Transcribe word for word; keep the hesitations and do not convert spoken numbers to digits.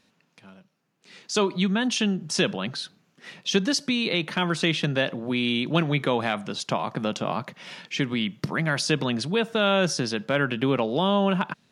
Got it. So you mentioned siblings. Should this be a conversation that we, when we go have this talk, the talk, should we bring our siblings with us? Is it better to do it alone? How,